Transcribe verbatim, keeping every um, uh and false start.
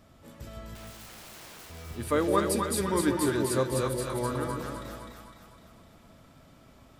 If I wanted to move it to the top left corner,